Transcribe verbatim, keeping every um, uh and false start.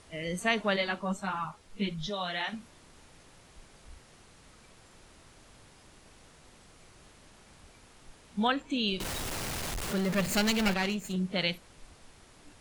Eh, sai qual è la cosa peggiore? Molti, quelle persone che magari si interessano